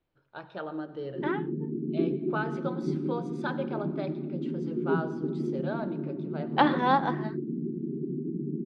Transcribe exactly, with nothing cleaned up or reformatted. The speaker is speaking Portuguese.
Aquela madeira. Ah. É quase como se fosse, sabe aquela técnica de fazer vaso de cerâmica que vai Aham, aham.